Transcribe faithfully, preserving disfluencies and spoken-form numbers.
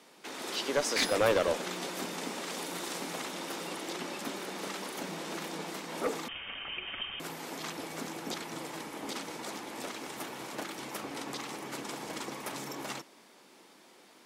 引き出すしかないだろう。